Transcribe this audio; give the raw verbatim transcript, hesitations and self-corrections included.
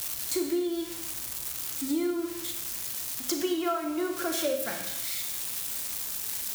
to be you, to be your new crochet friend.